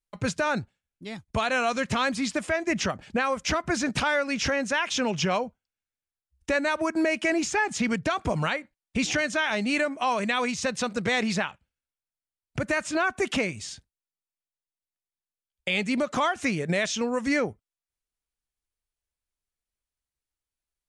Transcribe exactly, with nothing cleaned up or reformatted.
Trump has done. Yeah. But at other times, he's defended Trump. Now, if Trump is entirely transactional, Joe, then that wouldn't make any sense. He would dump him, right? He's transact. I need him. Oh, now he said something bad. He's out. But that's not the case. Andy McCarthy at National Review.